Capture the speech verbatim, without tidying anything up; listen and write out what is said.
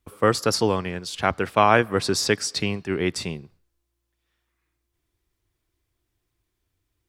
First Thessalonians chapter five, verses sixteen through eighteen.